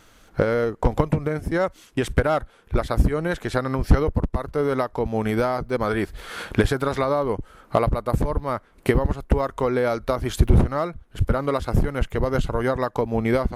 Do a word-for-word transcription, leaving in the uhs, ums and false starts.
eh, con contundencia y esperar las acciones que se han anunciado por parte de la Comunidad de Madrid. Les he trasladado a la plataforma que vamos a actuar con lealtad institucional, esperando las acciones que va a desarrollar la Comunidad